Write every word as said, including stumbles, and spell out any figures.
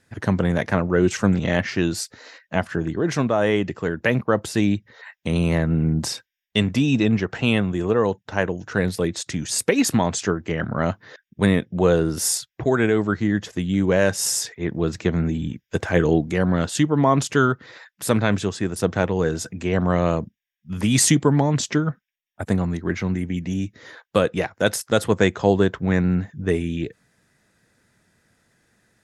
a company that kind of rose from the ashes after the original Daiei declared bankruptcy. And indeed, in Japan, the literal title translates to Space Monster Gamera. When it was ported over here to the U S, it was given the, the title Gamera Super Monster. Sometimes you'll see the subtitle as Gamera the Super Monster, I think on the original D V D. But yeah, that's that's what they called it when they